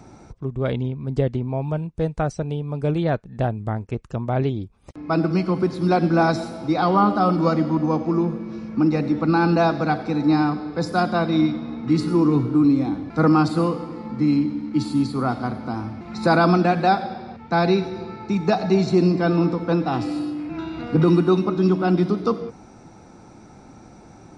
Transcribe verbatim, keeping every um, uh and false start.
dua puluh dua ini menjadi momen pentas seni menggeliat dan bangkit kembali. Pandemi covid sembilan belas di awal tahun dua ribu dua puluh menjadi penanda berakhirnya pesta tari di seluruh dunia, termasuk di I S I Surakarta. Secara mendadak, tari tidak diizinkan untuk pentas. Gedung-gedung pertunjukan ditutup,